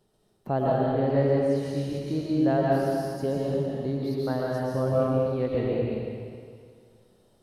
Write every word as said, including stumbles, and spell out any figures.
Father realizes she still loves Jeff and leaves smiles for him yet again.